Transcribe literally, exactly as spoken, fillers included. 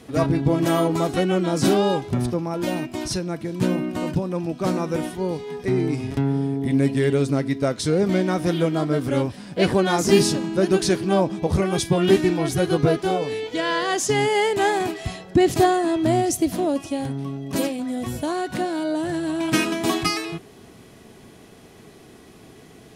Αγάπη πονάω, μαθαίνω να ζω. Αυτό μαλά σε ένα κενό. Τον πόνο μου κάνω αδερφό. Είναι καιρός να κοιτάξω, εμένα θέλω να με βρω. Έχω να ζήσω, δεν το ξεχνώ. Ο χρόνος πολύτιμος, δεν το πετώ. Για σένα πέφταμε στη φωτιά και νιώθα καλά.